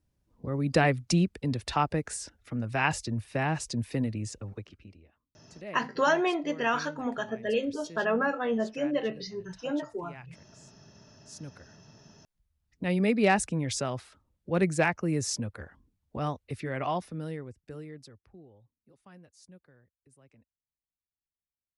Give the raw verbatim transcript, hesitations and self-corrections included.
where we dive deep into topics from the vast and vast infinities of Wikipedia. Actualmente trabaja como cazatalentos para una organización de representación de jugadores. Snooker. Now you may be asking yourself, what exactly is snooker? Well, if you're at all familiar with billiards or pool, you'll find that snooker is like an